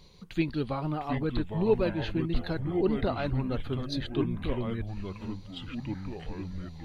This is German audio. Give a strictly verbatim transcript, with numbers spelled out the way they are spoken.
Gutwinkelwarner arbeitet nur bei Geschwindigkeiten unter hundertfünfzig Stundenkilometer.